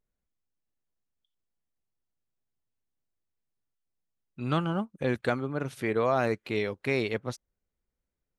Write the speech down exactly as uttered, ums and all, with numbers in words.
No, no, no. El cambio me refiero a de que, ok, he pasado